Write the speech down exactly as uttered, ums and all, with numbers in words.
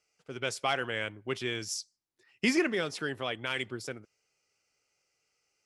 for the best Spider-Man, which is he's going to be on screen for like ninety percent of the